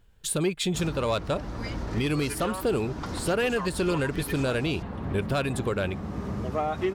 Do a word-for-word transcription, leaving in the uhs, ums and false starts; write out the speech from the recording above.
సమీక్షించిన తర్వాత మీరు మీ సంస్థను సరైన దిశలో నడిపిస్తున్నారని నిర్ధారించుకోవడానికి